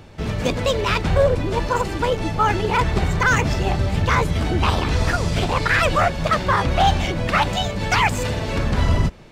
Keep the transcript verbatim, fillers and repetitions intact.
Good thing that food nipple's waiting for me at the starship, cause man, if I worked up a big, gritty thirst!